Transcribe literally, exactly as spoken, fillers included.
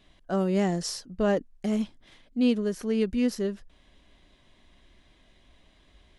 Oh, yes, but, eh, needlessly abusive.